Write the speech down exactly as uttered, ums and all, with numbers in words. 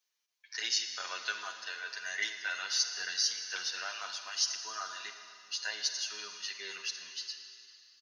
Teisipäeval tõmmati aga Tenerife Las Teresitase rannas masti punane lipp, mis tähistas ujumise keelustamist.